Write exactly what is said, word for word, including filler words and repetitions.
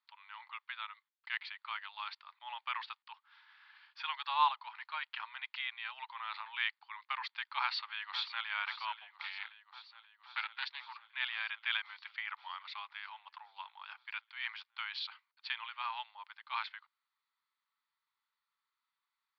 perustettu, niin on kyllä pitänyt keksiä kaikenlaista. Et me ollaan perustettu, silloin kun tämä alkoi, niin kaikkihan meni kiinni ja ulkona ei saanut liikkua. Me perustettiin kahdessa viikossa neljä eri kaupunkia, periaatteessa niin kuin neljä eri telemyyntifirmaa ja me saatiin hommat rullaamaan ja pidetty ihmiset töissä. Et siinä oli vähän hommaa, piti kahdessa viikossa